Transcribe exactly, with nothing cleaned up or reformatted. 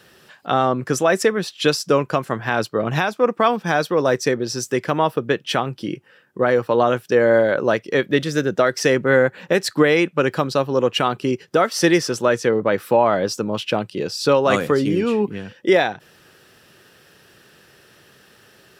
Um, because lightsabers just don't come from Hasbro. And Hasbro, the problem with Hasbro lightsabers is they come off a bit chunky, right? With a lot of their, like, if they just did the Darksaber. It's great, but it comes off a little chunky. Darth Sidious's lightsaber by far is the most chunkiest. So, like, oh, yeah, for you, yeah. yeah.